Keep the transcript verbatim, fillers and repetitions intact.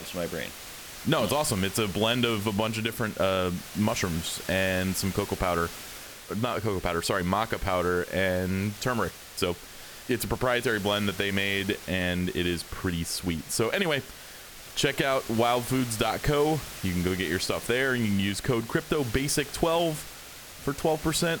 It's my brain. No, it's awesome. It's a blend of a bunch of different uh, mushrooms and some cocoa powder. Not cocoa powder, sorry, maca powder and turmeric. So it's a proprietary blend that they made, and it is pretty sweet. So anyway, check out wild foods dot co. You can go get your stuff there, and you can use code crypto basic twelve for twelve percent